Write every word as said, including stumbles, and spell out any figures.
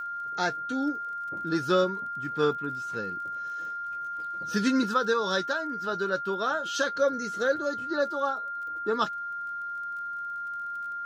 à tous les hommes du peuple d'Israël. C'est une mitzvah de Horaïta, une mitzvah de la Torah. Chaque homme d'Israël doit étudier la Torah. Il y a marqué